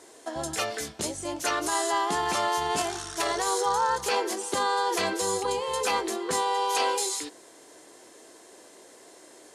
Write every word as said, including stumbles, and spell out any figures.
Missing from my life, and I walk in the sun and the wind and the rain.